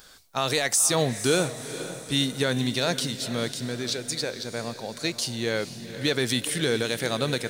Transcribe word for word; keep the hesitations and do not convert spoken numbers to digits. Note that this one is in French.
en réaction de... Puis il y a un immigrant qui, qui m'a qui m'a déjà dit que j'avais rencontré, qui, euh, lui, avait vécu le, le référendum de